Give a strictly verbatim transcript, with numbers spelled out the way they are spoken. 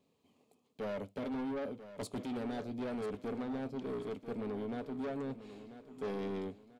per, per naujų, paskutinę metų dieną ir pirmą, metų, ir pirmą naujų metų dieną. Tai